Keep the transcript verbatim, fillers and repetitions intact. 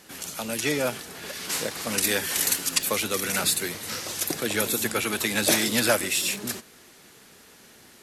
A nadzieja, jak pan wie, tworzy dobry nastrój. Chodzi o to tylko, żeby tej nadziei nie zawieść.